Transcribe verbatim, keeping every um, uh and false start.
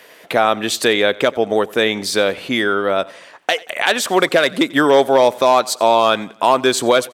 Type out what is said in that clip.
Com, just a, a couple more things uh, here. Uh, I, I just want to kind of get your overall thoughts on on this West